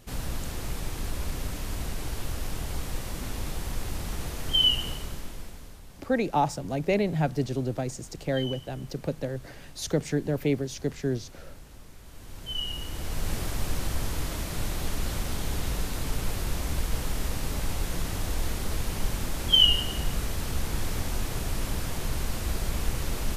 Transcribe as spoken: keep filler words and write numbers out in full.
Pretty awesome. Like, they didn't have digital devices to carry with them to put their scripture, their favorite scriptures